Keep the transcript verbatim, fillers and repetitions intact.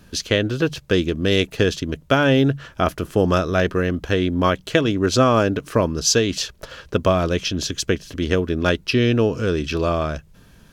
As candidate, Bega Mayor Kirsty McBain, after former Labor M P Mike Kelly resigned from the seat. The by-election is expected to be held in late June or early July.